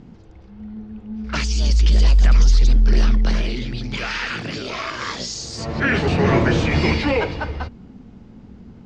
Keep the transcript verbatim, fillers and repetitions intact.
Así es que ya estamos en plan para eliminarlas. ¡Eso solo he sido yo!